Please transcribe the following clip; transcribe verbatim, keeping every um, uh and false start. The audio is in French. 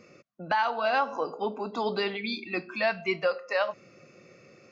Bauer regroupe autour de lui le club des docteurs.